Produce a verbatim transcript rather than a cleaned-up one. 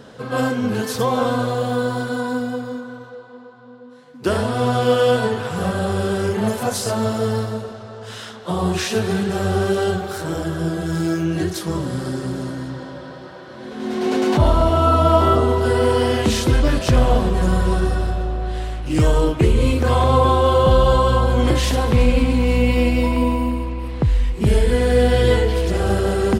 بند توام در هر نفسم، عاشق لبخند توام. آغشته به جانم یا بیگانه شوی، یک